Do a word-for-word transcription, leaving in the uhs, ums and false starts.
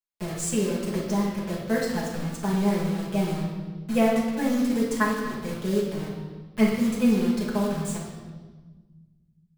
Their seal to the death of their first husbands by marrying again, yet clinging to the title they gave them, and continuing to call themselves